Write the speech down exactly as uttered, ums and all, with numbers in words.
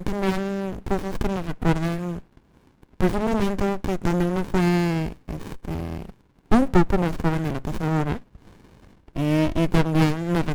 también cosas que me recuerdan pues un momento que también me fue este, un poco más joven de lo que soy ahora, y, y también me